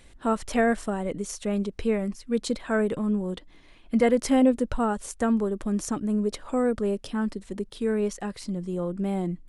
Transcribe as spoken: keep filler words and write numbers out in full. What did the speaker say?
Half terrified at this strange appearance, Richard hurried onward, and at a turn of the path stumbled upon something which horribly accounted for the curious action of the old man.